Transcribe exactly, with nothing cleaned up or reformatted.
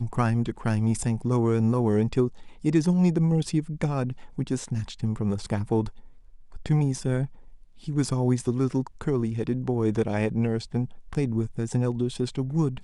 From crime to crime he sank lower and lower, until it is only the mercy of God which has snatched him from the scaffold. But to me, sir, he was always the little curly-headed boy that I had nursed and played with as an elder sister would.